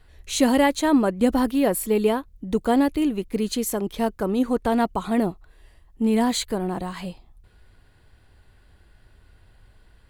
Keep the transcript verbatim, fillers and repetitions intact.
शहराच्या मध्यभागी असलेल्या दुकानातील विक्रीची संख्या कमी होताना पाहणं निराश करणारं आहे.